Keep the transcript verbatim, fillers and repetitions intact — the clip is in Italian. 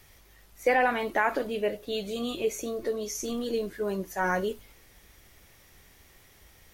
Si era lamentato di vertigini e sintomi simili-influenzali